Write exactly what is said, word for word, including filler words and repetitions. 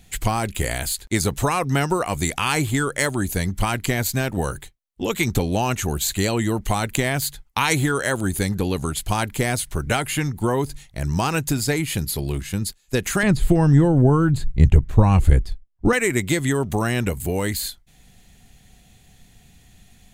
Podcast is a proud member of the I Hear Everything Podcast Network. Looking to launch or scale your podcast? I Hear Everything delivers podcast production, growth, and monetization solutions that transform your words into profit. Ready to give your brand a voice?